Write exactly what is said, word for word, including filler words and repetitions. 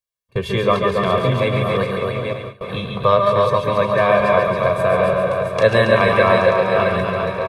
Because she's on discount, maybe like eight bucks or something like that. So I think that's that. And then I died.